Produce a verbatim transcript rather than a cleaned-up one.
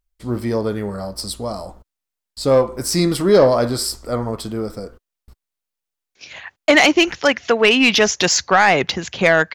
revealed anywhere else as well. So it seems real. I just, I don't know what to do with it. And I think like the way you just described his character